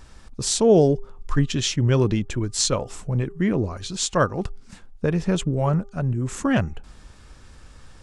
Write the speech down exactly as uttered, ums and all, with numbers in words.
The soul preaches humility to itself when it realizes, startled, that it has won a new friend.